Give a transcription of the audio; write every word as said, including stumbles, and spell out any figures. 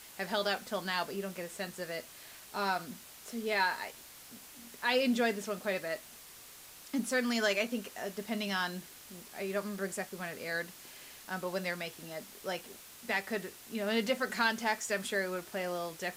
have held out till now, but you don't get a sense of it. Um, so yeah, I, I enjoyed this one quite a bit. And certainly, like, I think uh, depending on, I don't remember exactly when it aired, um, but when they were making it, like, that could, you know, in a different context, I'm sure it would play a little different.